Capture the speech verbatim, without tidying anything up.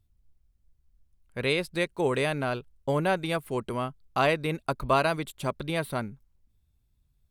Race ਦੇ ਘੋੜਿਆਂ ਨਾਲ ਉਹਨਾਂ ਦੀਆਂ ਫੋਟੋਆਂ ਆਏ ਦਿਨ ਅਖ਼ਬਾਰਾਂ ਵਿੱਚ ਛਪਦੀਆਂ ਸਨ.